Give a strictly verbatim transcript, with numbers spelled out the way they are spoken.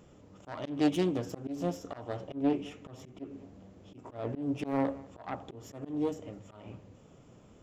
For engaging the services of an engaged prostitute, he could have been jailed for up to seven years and fined.